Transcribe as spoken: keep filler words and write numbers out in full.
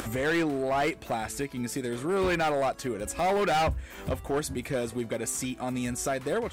Very light plastic. You can see there's really not a lot to it. It's hollowed out, of course, because we've got a seat on the inside there, which